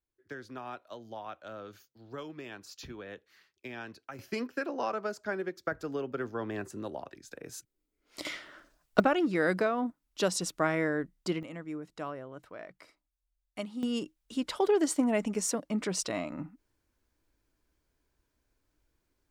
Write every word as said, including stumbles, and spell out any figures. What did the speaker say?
there's not a lot of romance to it. And I think that a lot of us kind of expect a little bit of romance in the law these days. About a year ago, Justice Breyer did an interview with Dahlia Lithwick. And he he told her this thing that I think is so interesting.